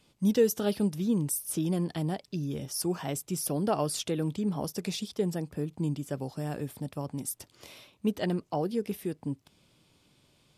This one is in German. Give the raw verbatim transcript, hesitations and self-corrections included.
Niederösterreich und Wien, Szenen einer Ehe. So heißt die Sonderausstellung, die im Haus der Geschichte in Sankt Pölten in dieser Woche eröffnet worden ist. Mit einem audiogeführten